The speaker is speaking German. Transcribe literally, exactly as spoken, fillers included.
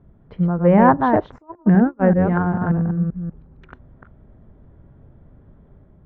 Thema Wertschätzung, ne? Weil wir ja ähm,